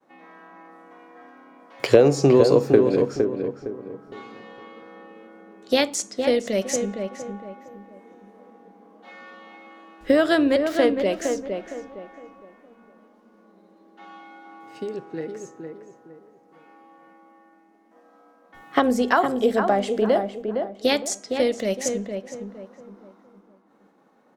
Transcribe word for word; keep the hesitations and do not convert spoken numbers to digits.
Grenzenlos auf Filmflex. Jetzt Filmflexen. Höre mit Filmflex. Filmflex. Haben Sie auch Ihre Beispiele? Jetzt Filmflexen.